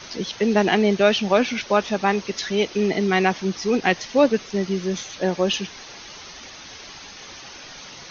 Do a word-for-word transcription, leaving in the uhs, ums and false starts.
Ich bin dann an den Deutschen Rollstuhlsportverband getreten in meiner Funktion als Vorsitzende dieses äh, Rollstuhl